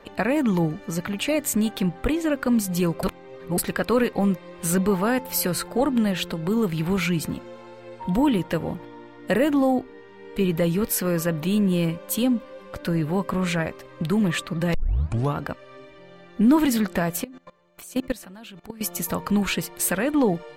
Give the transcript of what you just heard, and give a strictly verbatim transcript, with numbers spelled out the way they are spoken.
Редлоу заключает с неким призраком сделку, после которой он забывает все скорбное, что было в его жизни. Более того, Редлоу передает свое забвение тем, кто его окружает, думая, что да, благо. Но в результате все персонажи повести, столкнувшись с Редлоу,